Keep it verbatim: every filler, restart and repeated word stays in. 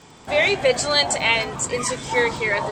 Very vigilant and insecure here at the